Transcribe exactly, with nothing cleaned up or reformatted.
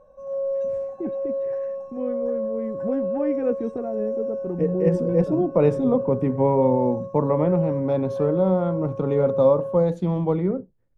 Muy, muy, muy, muy, muy graciosa la anécdota, pero E- muy Eso, eso bonita. me parece loco, tipo, por lo menos en Venezuela nuestro libertador fue Simón Bolívar